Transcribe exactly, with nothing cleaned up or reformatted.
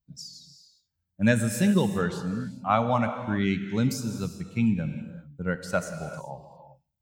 And as a single person, I want to create glimpses of the kingdom that are accessible to all.